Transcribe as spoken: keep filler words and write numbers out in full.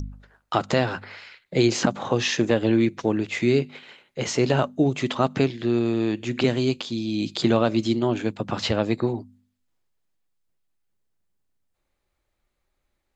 à terre et il s'approche vers lui pour le tuer. Et c'est là où tu te rappelles de, du guerrier qui, qui leur avait dit non, je vais pas partir avec vous.